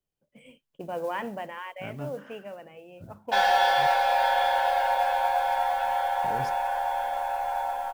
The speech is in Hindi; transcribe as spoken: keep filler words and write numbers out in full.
कि भगवान बना रहे है हैं तो ना। उसी का बनाइए।